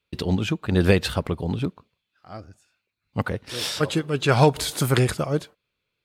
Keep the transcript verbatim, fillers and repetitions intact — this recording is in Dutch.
dit onderzoek, in dit wetenschappelijk onderzoek? Ja, dit... Oké. Okay. Wat je, wat je hoopt te verrichten uit?